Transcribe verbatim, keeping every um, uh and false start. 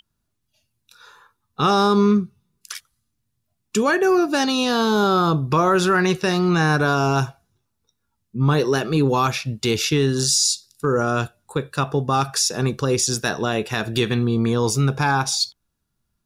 Um, do I know of any uh, bars or anything that uh, might let me wash dishes for a quick couple bucks? Any places that like have given me meals in the past?